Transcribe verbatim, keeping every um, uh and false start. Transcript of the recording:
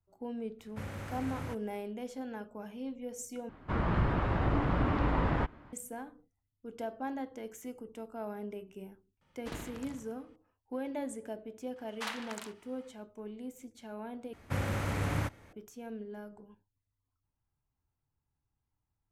kumi tu kama unaendesha, na kwa hivyo sio pesa. Utapanda teksi kutoka Wandegea. Teksi hizo huenda zikapitia karibu na kituo cha polisi cha Wandegea kupitia Mulago.